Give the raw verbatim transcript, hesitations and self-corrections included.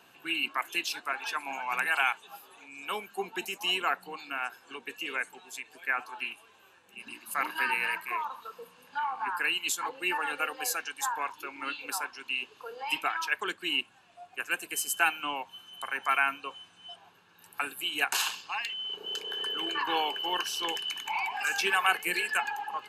qui partecipa, diciamo, alla gara non competitiva con l'obiettivo, ecco, così più che altro di, di, di far vedere che gli ucraini sono qui, vogliono dare un messaggio di sport, un, un messaggio di, di pace. Eccole qui gli atleti che si stanno preparando al via lungo corso Regina Margherita.